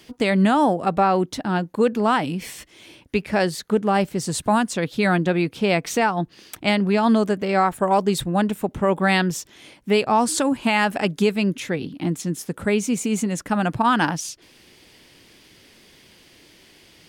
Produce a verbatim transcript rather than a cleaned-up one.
there know about uh, Good Life, because Good Life is a sponsor here on W K X L, and we all know that they offer all these wonderful programs. They also have a giving tree, and since the crazy season is coming upon us,